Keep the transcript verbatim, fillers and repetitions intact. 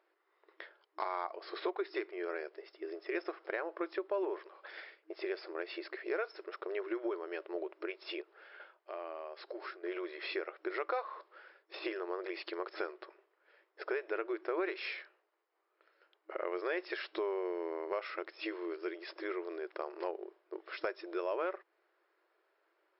А с высокой степенью вероятности из интересов прямо противоположных интересам Российской Федерации, потому что ко мне в любой момент могут прийти э, скучные люди в серых пиджаках с сильным английским акцентом и сказать: дорогой товарищ, вы знаете, что ваши активы зарегистрированы там, ну, в штате Делавэр,